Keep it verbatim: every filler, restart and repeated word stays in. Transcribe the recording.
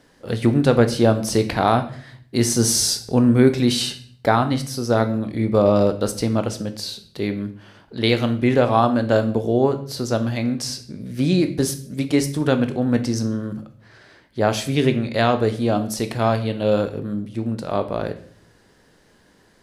Jugendarbeit hier am C K ist es unmöglich, gar nichts zu sagen über das Thema, das mit dem leeren Bilderrahmen in deinem Büro zusammenhängt. Wie, bist, wie gehst du damit um, mit diesem ja, schwierigen Erbe hier am C K, hier in der ähm, Jugendarbeit?